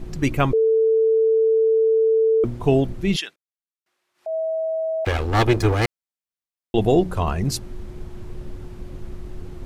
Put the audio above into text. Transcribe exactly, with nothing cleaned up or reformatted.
to become called vision. They're loving to of all kinds